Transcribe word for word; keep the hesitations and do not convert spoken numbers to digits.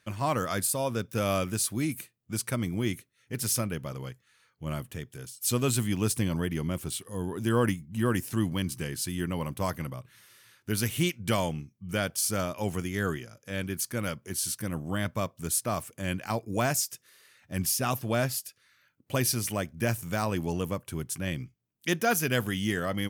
And hotter. I saw that uh, this week, this coming week, it's a Sunday, by the way, when I've taped this. So those of you listening on Radio Memphis, or they're already you're already through Wednesday, so you know what I'm talking about. There's a heat dome that's uh, over the area, and it's gonna it's just gonna ramp up the stuff. And out west and southwest, places like Death Valley will live up to its name. It does it every year. I mean,